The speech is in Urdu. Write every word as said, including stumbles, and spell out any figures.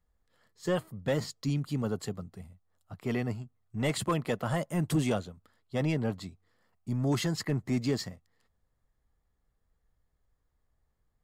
صرف بیسٹ ٹیم کی مدد سے بنتے ہیں، اکیلے نہیں۔ نیکسٹ پوائنٹ کہتا ہے انتھوزیازم یعنی انرجی۔ ایموشنز کنٹیجیس ہیں،